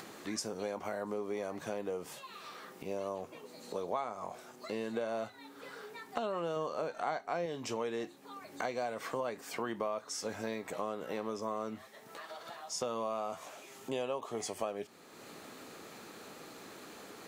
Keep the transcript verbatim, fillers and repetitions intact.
decent vampire movie, I'm kind of, you know, like, wow. And, uh, I don't know, I, I enjoyed it. I got it for like three bucks, I think, on Amazon. So, uh, you know, don't crucify me.